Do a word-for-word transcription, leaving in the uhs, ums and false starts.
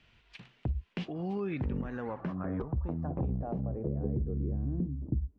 Uy, dumalawa pa kayo. Kitang-kita pa rin ni Idol yan.